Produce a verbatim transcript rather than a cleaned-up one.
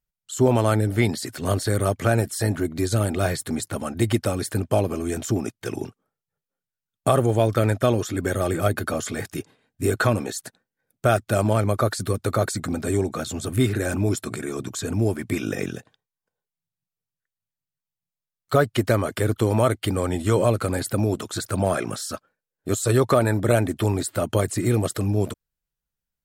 Suomalainen Vincit lanseeraa Planet-Centric Design-lähestymistavan digitaalisten palvelujen suunnitteluun. Arvovaltainen talousliberaali aikakauslehti The Economist päättää maailma kaksituhattakaksikymmentä julkaisunsa vihreään muistokirjoitukseen muovipilleille. Kaikki tämä kertoo markkinoinnin jo alkaneesta muutoksesta maailmassa, jossa jokainen brändi tunnistaa paitsi ilmastonmuutoksen